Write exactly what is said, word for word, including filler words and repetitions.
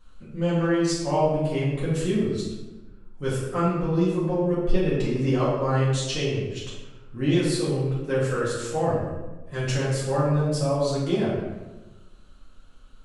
Memories all became confused. With unbelievable rapidity, the outlines changed, reassumed their first form, and transformed themselves again.